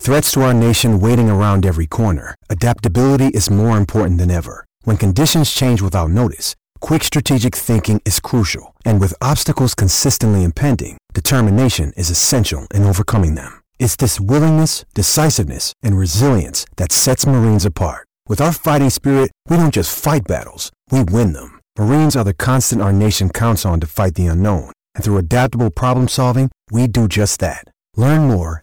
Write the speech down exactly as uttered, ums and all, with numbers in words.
Threats to our nation waiting around every corner. Adaptability is more important than ever. When conditions change without notice, quick strategic thinking is crucial. And with obstacles consistently impending, determination is essential in overcoming them. It's this willingness, decisiveness, and resilience that sets Marines apart. With our fighting spirit, we don't just fight battles, we win them. Marines are the constant our nation counts on to fight the unknown. And through adaptable problem solving, we do just that. Learn more